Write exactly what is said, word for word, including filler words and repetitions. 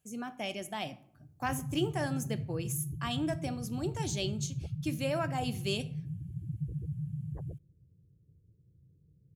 e matérias da época. Quase trinta anos depois, ainda temos muita gente que vê o H I V